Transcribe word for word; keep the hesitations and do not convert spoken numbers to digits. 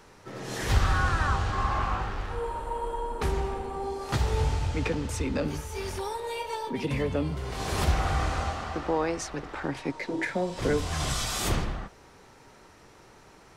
We couldn't see them. We could hear them. The boys with perfect control group.